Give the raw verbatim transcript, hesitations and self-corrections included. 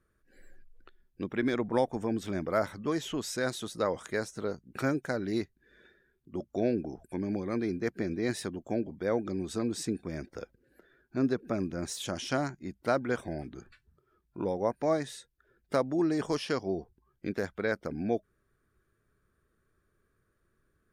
No primeiro bloco, vamos lembrar dois sucessos da orquestra Grand Calais, do Congo, comemorando a independência do Congo belga nos anos cinquenta. Independance Chacha e Table Ronde. Logo após, Tabu Les Rochereaux interpreta Mo